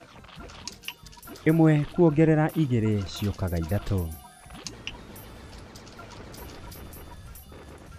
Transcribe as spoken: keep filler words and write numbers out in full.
Imwe kuongerera igĩrĩ ciũkaga ithatũ.